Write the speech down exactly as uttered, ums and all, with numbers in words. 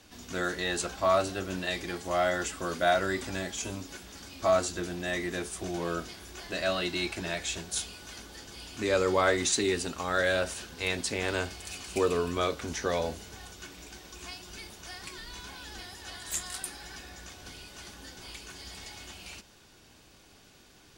There is a positive and negative wires for a battery connection, positive and negative for the L E D connections. The other wire you see is an R F antenna for the remote control.